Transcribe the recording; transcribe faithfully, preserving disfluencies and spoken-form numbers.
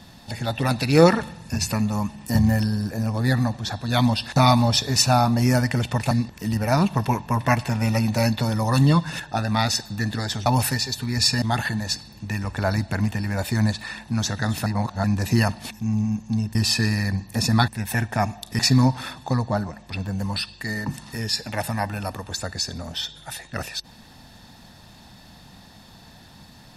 La legislatura anterior, estando en el, en el Gobierno, pues apoyamos, dábamos esa medida de que los portan liberados por, por, por parte del Ayuntamiento de Logroño. Además, dentro de esos voces estuviese márgenes de lo que la ley permite liberaciones, no se alcanza, como decía, ni ese, ese máximo cerca máximo, con lo cual, bueno, pues entendemos que es razonable la propuesta que se nos hace. Gracias.